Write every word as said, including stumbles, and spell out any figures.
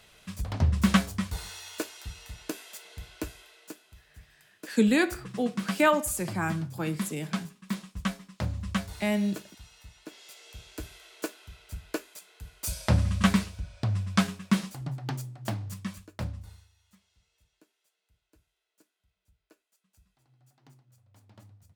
Geluk op geld te gaan projecteren. En